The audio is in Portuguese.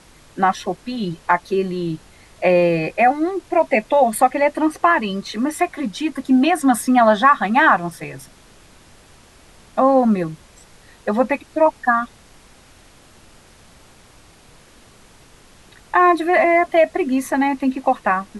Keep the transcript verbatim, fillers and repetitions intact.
na Shopee, aquele... É, é um protetor, só que ele é transparente. Mas você acredita que mesmo assim elas já arranharam, César? Oh, meu Deus. Eu vou ter que trocar. Ah, de ve- é até preguiça, né? Tem que cortar.